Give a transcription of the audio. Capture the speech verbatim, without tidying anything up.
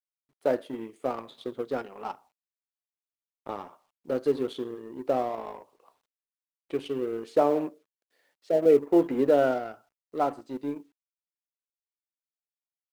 再去放生抽酱油了啊。那这就是一道就是香香味扑鼻的辣子鸡丁。